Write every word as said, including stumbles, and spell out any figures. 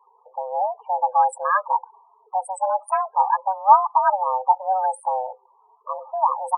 If you're new to the voice market, this is an example of the raw audio that you'll receive, and here is